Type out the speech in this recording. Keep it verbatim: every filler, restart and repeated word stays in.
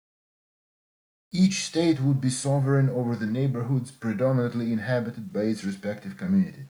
Each state would be sovereign over the neighborhoods predominantly inhabited by its respective community.